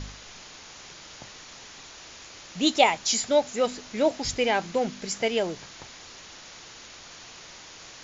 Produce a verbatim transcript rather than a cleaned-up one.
Витя, Чеснок вез Леху Штыря в дом престарелых.